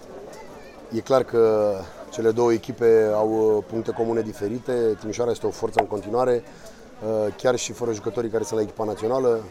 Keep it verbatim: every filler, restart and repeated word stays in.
E clar că cele două echipe au puncte comune diferite. Timișoara este o forță în continuare, chiar și fără jucătorii care sunt la echipa națională.